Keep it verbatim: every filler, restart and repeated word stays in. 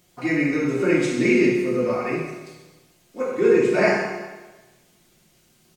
giving them the things needed for the body, what good is that?